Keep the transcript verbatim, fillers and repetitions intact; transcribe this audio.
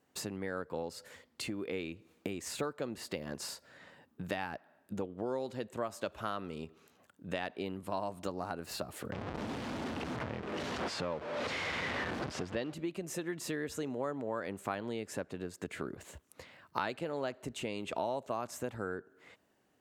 and miracles to a, a circumstance that the world had thrust upon me that involved a lot of suffering. Right? So it says, then to be considered seriously more and more and finally accepted as the truth. I can elect to change all thoughts that hurt